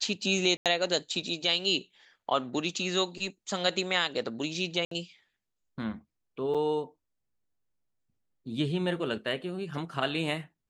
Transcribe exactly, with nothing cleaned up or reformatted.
अच्छी चीज लेता रहेगा तो अच्छी चीज जाएंगी, और बुरी चीजों की संगति में आ गया तो बुरी चीज जाएंगी। हम्म तो यही मेरे को लगता है कि क्योंकि हम खाली हैं,